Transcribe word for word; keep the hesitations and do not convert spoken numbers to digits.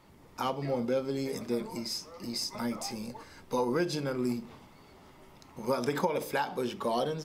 album on Beverly and then East East nineteen. But originally, well, they call it Flatbush Gardens.